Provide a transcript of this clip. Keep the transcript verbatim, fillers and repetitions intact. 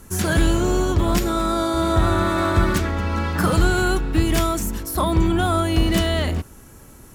Sarıl bana, kalıp biraz sonra